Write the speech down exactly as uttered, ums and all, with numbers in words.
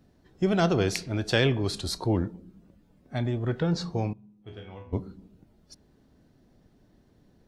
Even otherwise, when the child goes to school and he returns home with a notebook,